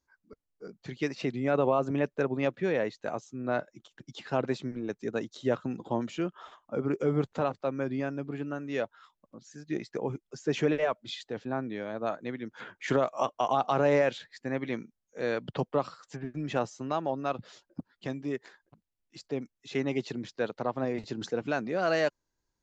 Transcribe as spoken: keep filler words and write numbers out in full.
Türkiye'de şey dünyada bazı milletler bunu yapıyor ya işte aslında iki, iki kardeş millet ya da iki yakın komşu öbür, öbür taraftan böyle dünyanın öbür ucundan diyor siz diyor işte o size şöyle yapmış işte falan diyor ya da ne bileyim şura a, a, ara yer işte ne bileyim e, bu toprak sizinmiş aslında ama onlar kendi işte şeyine geçirmişler tarafına geçirmişler falan diyor araya